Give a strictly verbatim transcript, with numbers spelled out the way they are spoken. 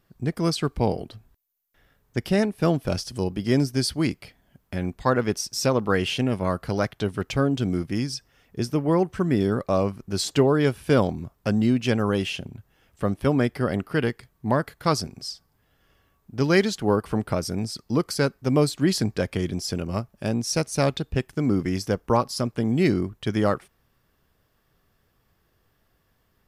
Nicholas Rapold. The Cannes Film Festival begins this week, and part of its celebration of our collective return to movies is the world premiere of The Story of Film, A New Generation, from filmmaker and critic Mark Cousins. The latest work from Cousins looks at the most recent decade in cinema and sets out to pick the movies that brought something new to the art.